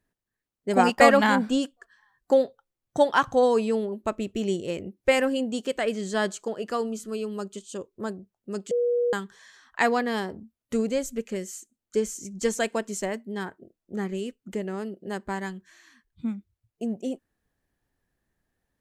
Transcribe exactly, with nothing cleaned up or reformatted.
'Di Kung ba? ikaw Pero na. hindi kung kung ako yung papipiliin, pero hindi kita i-judge kung ikaw mismo yung magchuchu mag mag ng I wanna do this because this just like what you said na na rape ganon na parang Hmm. in, in,